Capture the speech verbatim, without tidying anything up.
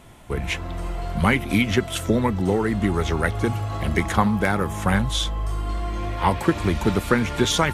Might Egypt's former glory be resurrected and become that of France? How quickly could the French decipher